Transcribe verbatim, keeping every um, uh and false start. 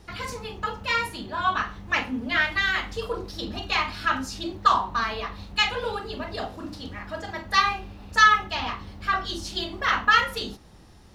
ถ้าฉันยังต้องแก้สี่รอบอ่ะหมายถึงงานหน้าที่คุณขิมให้แกทำชิ้นต่อไปอ่ะแกก็รู้นี่ว่าเดี๋ยวคุณขิมอ่ะเขาจะมาแจ้งจ้างแกทำอีกชิ้นแบบบ้านสี